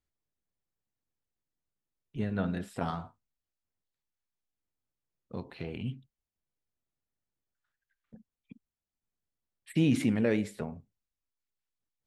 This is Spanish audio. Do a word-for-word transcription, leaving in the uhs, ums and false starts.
¿Y en dónde está? Ok. Sí, sí me la he visto.